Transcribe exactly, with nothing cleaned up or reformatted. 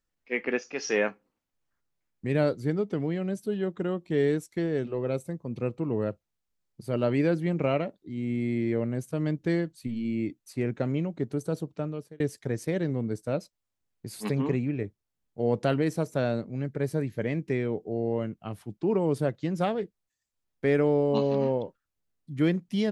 ¿Qué crees que sea? Mira, siéndote muy honesto, yo creo que es que lograste encontrar tu lugar. O sea, la vida es bien rara y honestamente, si, si el camino que tú estás optando a hacer es crecer en donde estás, eso está Ujú. increíble. O tal vez hasta una empresa diferente o, o en- a futuro, o sea, quién sabe. Ujú. Pero yo entiendo